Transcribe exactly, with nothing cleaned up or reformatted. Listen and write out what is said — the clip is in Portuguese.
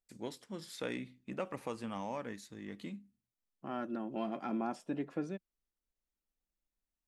Gostoso isso aí. E dá pra fazer na hora isso aí aqui? Ah, não, a, a massa teria que fazer.